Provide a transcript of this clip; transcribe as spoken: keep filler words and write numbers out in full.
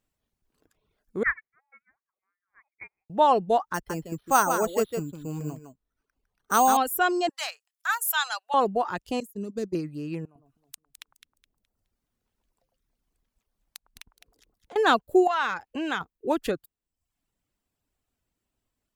ball bɔ akɛnsifo a wɔhyɛ tuntum no. Awɔnsam nye dɛ ansa na ball bɔ akɛnsi no bɛba awiei no. Ɛna kuw a na wotwa